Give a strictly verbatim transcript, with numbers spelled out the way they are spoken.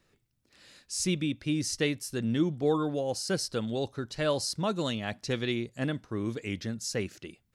C B P states the new border wall system will curtail smuggling activity and improve agent safety.